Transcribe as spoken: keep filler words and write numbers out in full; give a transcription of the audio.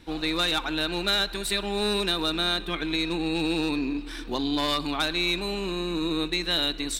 ويعلم ما تسرون وما تعلنون والله عليم بذات الصدور.